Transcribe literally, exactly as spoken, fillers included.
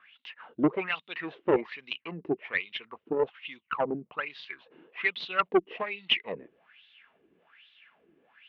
Looking up at his face in the interchange of the first few commonplaces, she observed a change in it.